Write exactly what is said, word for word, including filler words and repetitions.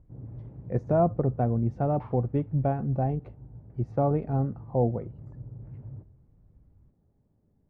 Estaba protagonizada por Dick Van Dyke y Sally Ann Howe.